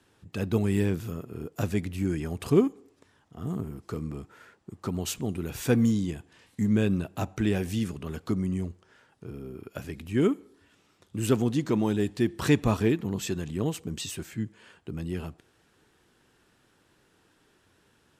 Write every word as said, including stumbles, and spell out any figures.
d'Adam et Ève avec Dieu et entre eux, hein, comme commencement de la famille humaine appelée à vivre dans la communion euh, avec Dieu. Nous avons dit comment elle a été préparée dans l'Ancienne Alliance, même si ce fut de manière